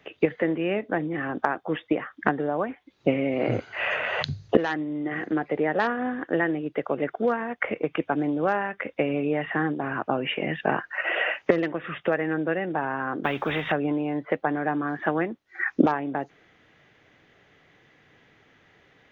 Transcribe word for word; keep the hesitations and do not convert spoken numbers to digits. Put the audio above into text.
irten die, baina ba, guztia galdu daue. E, lan materiala, lan egiteko lekuak, ekipamenduak, egia esan, ba, ba hoxe ez, ba, lehenko sustuaren ondoren, ba, ba ikusi zabienien ze panorama zauen, ba, hainbat